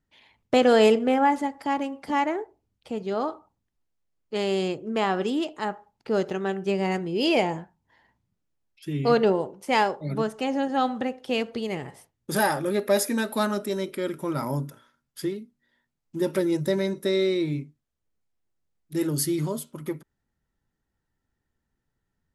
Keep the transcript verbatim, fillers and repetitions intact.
Pero él me va a sacar en cara que yo eh, me abrí a que otro man llegara a mi vida. ¿O Sí, no? O sea, claro. vos que sos hombre, ¿qué opinas? O sea, lo que pasa es que una cosa no tiene que ver con la otra, ¿sí? Independientemente de los hijos, porque